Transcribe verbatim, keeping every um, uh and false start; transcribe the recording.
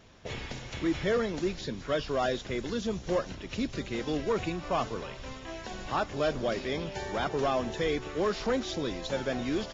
Repairing leaks in pressurized cable is important to keep the cable working properly. Hot lead wiping, wraparound tape, or shrink sleeves have been used